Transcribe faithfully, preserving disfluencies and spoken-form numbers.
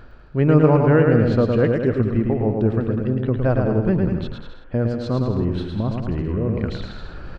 We know that on very many subjects, different people hold different and incompatible opinions, hence some beliefs must be erroneous.